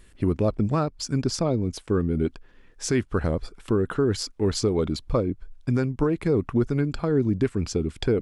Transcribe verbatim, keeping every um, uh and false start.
He would often lapse into silence for a minute, save perhaps for a curse or so at his pipe, and then break out with an entirely different set of tips.